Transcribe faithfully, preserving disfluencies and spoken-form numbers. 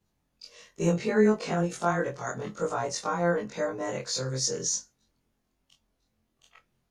The Imperial County Fire Department provides fire and paramedic services.